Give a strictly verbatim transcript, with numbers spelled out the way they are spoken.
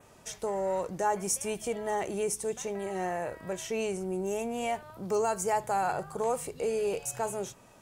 Что, да, действительно, есть очень большие изменения. Была взята кровь, и сказано, что